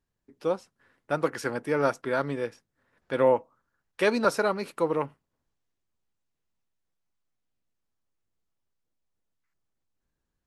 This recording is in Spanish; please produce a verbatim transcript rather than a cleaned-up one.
Egiptos, tanto que se metía a las pirámides. Pero, ¿qué vino a hacer a México, bro?